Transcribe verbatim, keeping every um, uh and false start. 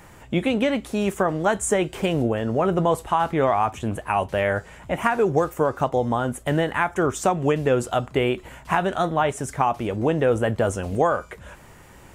You can get a key from, let's say, Kinguin, one of the most popular options out there, and have it work for a couple of months, and then after some Windows update, have an unlicensed copy of Windows that doesn't work.